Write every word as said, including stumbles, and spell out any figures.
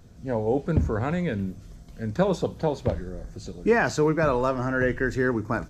you know, open for hunting, and and tell us tell us about your uh, facility. Yeah, so we've got eleven hundred acres here. We plant